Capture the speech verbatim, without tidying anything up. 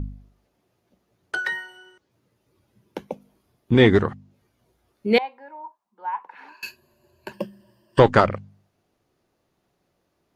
Negro. Negro, black. Tocar.